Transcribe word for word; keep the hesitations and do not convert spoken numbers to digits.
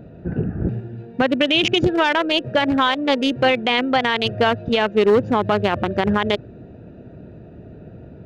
मध्य प्रदेश के छिंदवाड़ा में कन्हान नदी पर डैम बनाने का किया विरोध, सौंपा ज्ञापन। कन्हान नदी